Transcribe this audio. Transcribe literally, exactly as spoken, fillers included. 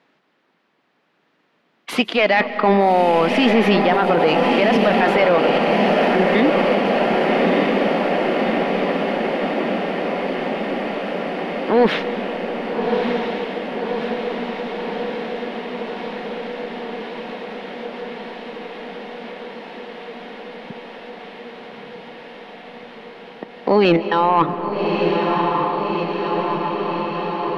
Sí que era como, sí, sí, sí, ya me acordé, que era súper casero. Ujú. Uf, uy, no.